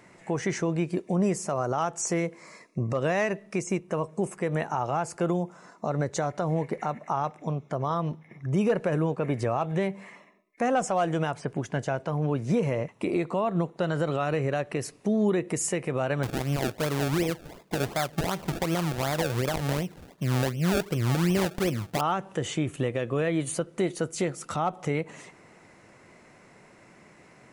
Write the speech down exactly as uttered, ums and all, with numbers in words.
कोशिश होगी कि उन्हीं सवालात से बग़ैर किसी तवक्कुफ़ के मैं आगाज़ करूं, और मैं चाहता हूं कि अब आप उन तमाम दीगर पहलुओं का भी जवाब दें। पहला सवाल जो मैं आपसे पूछना चाहता हूं वो ये है कि एक और नुक्ता नज़र गार हिरा के इस पूरे किस्से के बारे में सामने आता है, वो ये कि रसूलुल्लाह गार हिरा में नबूवत मिलने के बाद तशरीफ़ लेकर, गोया ये जो सच्चे सच्चे ख्वाब थे